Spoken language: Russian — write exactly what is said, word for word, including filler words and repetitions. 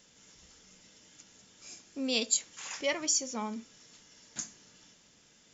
меч первый сезон